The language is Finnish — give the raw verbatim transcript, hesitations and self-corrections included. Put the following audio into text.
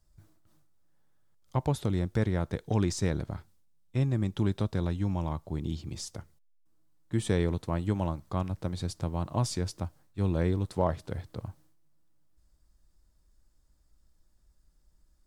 Apostolien periaate oli selvä. Ennemmin tuli totella Jumalaa kuin ihmistä. Kyse ei ollut vain Jumalan kannattamisesta, vaan asiasta, jolle ei ollut vaihtoehtoa.